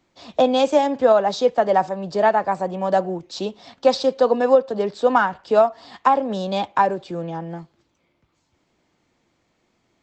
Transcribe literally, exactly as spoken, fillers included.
Enne esempio la scelta della famigerata casa di moda Gucci, che ha scelto come volto del suo marchio Armine Arutunian.